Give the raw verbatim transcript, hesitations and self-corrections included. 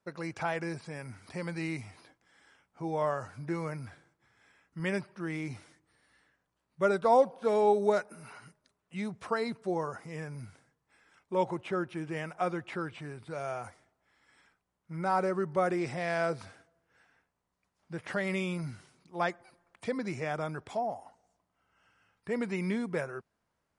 Particularly Titus and Timothy, who are doing ministry. But it's also what you pray for in local churches and other churches. Uh, not everybody has the training like Timothy had under Paul. Timothy knew better.